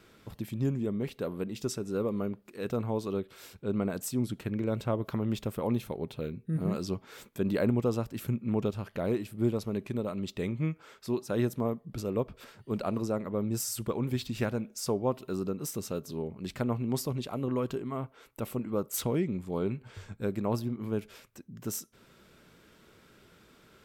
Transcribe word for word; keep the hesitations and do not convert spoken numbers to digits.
auch definieren, wie er möchte, aber wenn ich das halt selber in meinem Elternhaus oder in meiner Erziehung so kennengelernt habe, kann man mich dafür auch nicht verurteilen. Mhm. Ja, also wenn die eine Mutter sagt, ich finde einen Muttertag geil, ich will, dass meine Kinder da an mich denken, so sage ich jetzt mal bis salopp, und andere sagen, aber mir ist es super unwichtig, ja dann so what, also dann ist das halt so. Und ich kann doch, muss doch nicht andere Leute immer davon überzeugen wollen, äh, genauso wie das